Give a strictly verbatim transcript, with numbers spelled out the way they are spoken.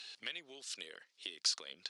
"Many Wulfnir," he exclaimed.